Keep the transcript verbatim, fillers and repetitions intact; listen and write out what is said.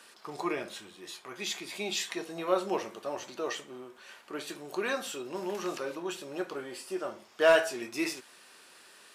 конкуренцию здесь. Практически технически это невозможно, потому что для того, чтобы провести конкуренцию, ну, нужно, так, допустим, мне провести там пять или десять